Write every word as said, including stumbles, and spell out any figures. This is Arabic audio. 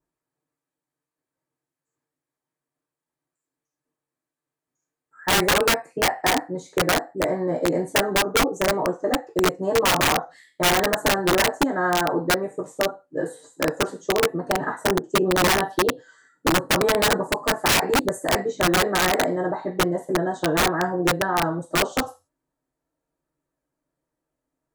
عايزه اقول لك لا مش كده، لان الانسان برضو زي ما قلت لك الاثنين مع بعض. يعني انا مثلا دلوقتي انا قدامي فرصه فرصه شغل في مكان احسن بكتير من اللي انا فيه، والطبيعي ان انا بفكر في عقلي بس قلبي شغال معاه، لان انا بحب الناس اللي انا شغاله معاهم جدا على المستوى الشخصي.